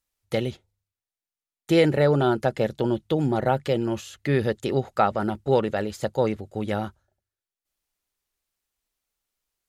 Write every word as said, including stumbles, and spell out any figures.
Teli. Tien reunaan takertunut tumma rakennus kyyhötti uhkaavana puolivälissä koivukujaa.